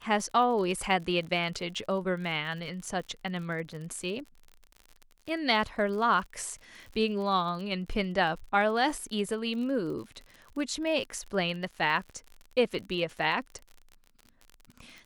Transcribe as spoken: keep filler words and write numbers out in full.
has always had the advantage over man in such an emergency, in that her locks, being long and pinned up, are less easily moved, which may explain the fact, if it be a fact,